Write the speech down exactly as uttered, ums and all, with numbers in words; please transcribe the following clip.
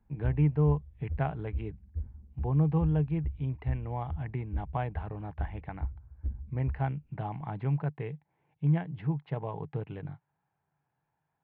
ᱜᱟᱹᱰᱤ ᱫᱚ ᱮᱴᱟᱜ ᱞᱟᱹᱜᱤᱫ ᱵᱚᱱᱚᱫᱚᱞ ᱞᱟᱹᱜᱤᱫ ᱤᱧ ᱴᱷᱮᱱ ᱱᱚᱶᱟ ᱟᱹᱰᱤ ᱱᱟᱯᱟᱭ ᱫᱷᱟᱨᱚᱱᱟ ᱛᱟᱦᱮᱸ ᱠᱟᱱᱟ, ᱢᱮᱱᱠᱷᱟᱱ ᱫᱟᱢ ᱟᱸᱡᱚᱢ ᱠᱟᱛᱮ ᱤᱧᱟᱹᱜ ᱡᱷᱩᱸᱠ ᱪᱟᱵᱟ ᱩᱛᱟᱹᱨ ᱞᱮᱱᱟ ᱾